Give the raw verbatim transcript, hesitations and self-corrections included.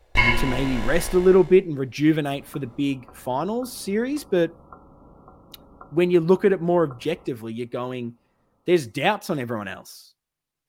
to maybe rest a little bit and rejuvenate for the big finals series. But when you look at it more objectively, you're going, there's doubts on everyone else.